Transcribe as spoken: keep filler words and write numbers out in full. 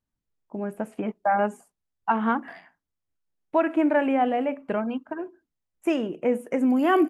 como estas fiestas, ajá, porque en realidad la electrónica, sí, es, es muy amplia.